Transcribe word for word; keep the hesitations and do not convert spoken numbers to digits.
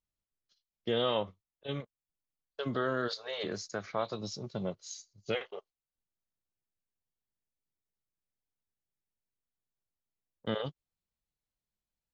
Genau. Tim, Tim Berners-Lee ist der Vater des Internets. Sehr gut. Mhm.